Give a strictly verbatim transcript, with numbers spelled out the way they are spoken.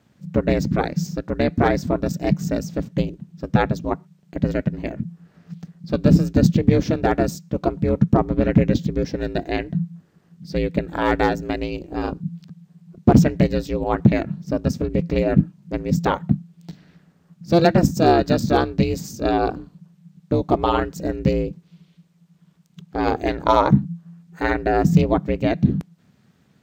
today's price. So today price for this X is fifteen. So that is what it is written here. So this is distribution, that is to compute probability distribution in the end. So you can add as many uh, percentages you want here. So this will be clear when we start. So let us uh, just run these uh, two commands in the uh, in R and uh, see what we get.